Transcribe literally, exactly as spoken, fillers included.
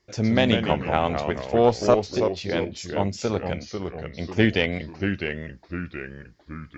to many, many compounds, compounds with four substituents on silicon, on silicon including, including, including, including